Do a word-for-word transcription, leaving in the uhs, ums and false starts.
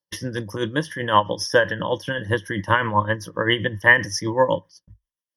Additions include mystery novels set in alternate history timelines or even fantasy worlds.